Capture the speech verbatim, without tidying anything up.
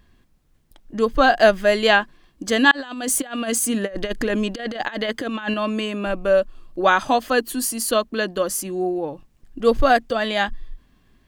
Ɖoƒe evelia dze na ame sia ame si le ɖeklemiɖeɖe aɖeke manɔmee me be wòaxɔ fetu si sɔ kple dɔ si wòwɔ. Ɖoƒe etɔ̃lia